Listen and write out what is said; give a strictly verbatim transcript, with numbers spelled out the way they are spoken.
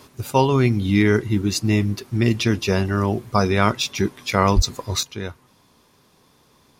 The following year he was named Major General by the Archduke Charles of Austria.